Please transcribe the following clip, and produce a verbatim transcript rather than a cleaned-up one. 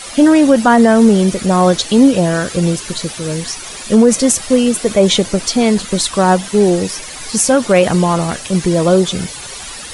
Henry would by no means acknowledge any error in these particulars, and was displeased that they should pretend to prescribe rules to so great a monarch and theologian.